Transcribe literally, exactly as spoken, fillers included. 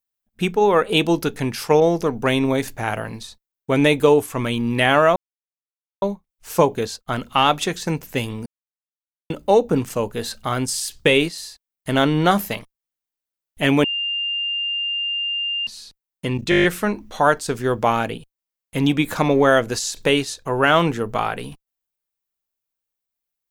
People are able to control their brainwave patterns when they go from a narrow focus on objects and things to an open focus on space and on nothing. And when in different parts of your body, and you become aware of the space around your body,